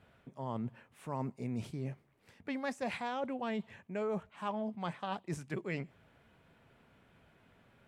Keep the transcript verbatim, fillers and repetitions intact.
on from in here. But you might say, how do I know how my heart is doing?